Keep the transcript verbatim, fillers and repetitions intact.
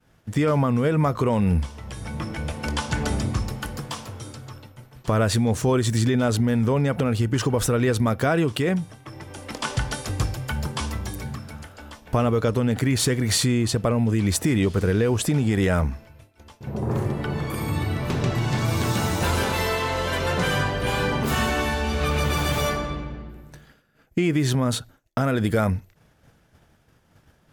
Tío Εμμανουέλ Μακρόν. Παρασημοφόρηση της Λίνας Μενδώνη από τον Αρχιεπίσκοπο Αυστραλίας Μακάριο και πάνω από εκατό νεκροί σε έκρηξη σε παραμοδηλιστήριο πετρελαίου στην Νιγηρία. Οι ειδήσεις μας αναλυτικά.